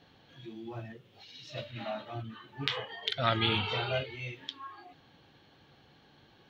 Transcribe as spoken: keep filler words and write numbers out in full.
जो हुआ है इसे अपनी बारगाह में कबूल फरमाओ। आमीन। अल्लाह ये